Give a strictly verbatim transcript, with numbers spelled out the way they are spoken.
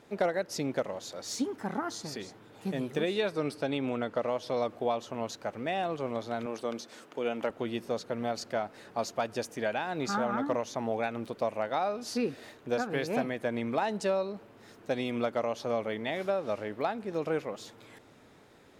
Hem carregat cinc carrosses. Cinc carrosses? Sí. Entre elles doncs, tenim una carrossa a la qual són els carmels, on els nanos doncs, poden recollir tots els carmels que els patges tiraran i serà ah. una carrossa molt gran amb tots els regals. Sí, després també tenim l'Àngel, tenim la carrossa del Rei Negre, del Rei Blanc i del Rei Ros.